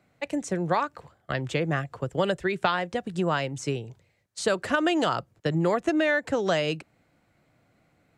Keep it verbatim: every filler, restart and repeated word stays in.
Atkinson Rock. I'm Jay Mack with one oh three point five W I M C. So coming up, the North America leg